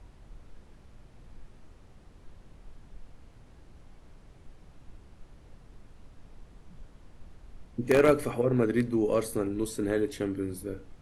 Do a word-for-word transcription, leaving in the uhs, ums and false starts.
انت ايه رايك في حوار مدريد وارسنال نص نهائي الشامبيونز ده؟